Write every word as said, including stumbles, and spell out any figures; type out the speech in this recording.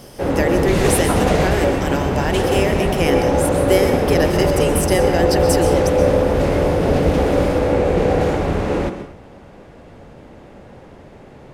thirty-three percent of prime on all body care and candles. Then get a fifteen-step bunch of tulips.